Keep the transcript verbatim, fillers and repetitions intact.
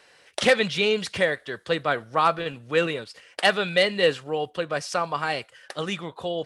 Kevin James character played by Robin Williams. Eva Mendes role played by Salma Hayek. Allegra Cole